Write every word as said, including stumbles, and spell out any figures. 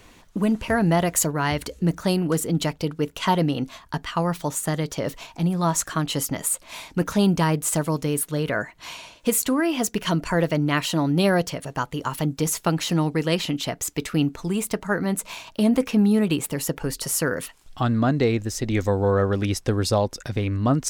When paramedics arrived, McLean was injected with ketamine, a powerful sedative, and he lost consciousness. McLean died several days later. His story has become part of a national narrative about the often dysfunctional relationships between police departments and the communities they're supposed to serve. On Monday, the city of Aurora released the results of a month's